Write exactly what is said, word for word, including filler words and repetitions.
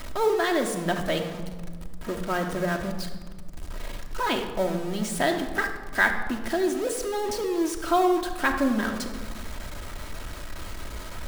"Oh, that is nothing," replied the rabbit. "I only said crack crack because this mountain is called Crackle Mountain."